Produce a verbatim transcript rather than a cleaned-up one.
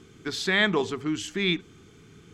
the sandals of whose feet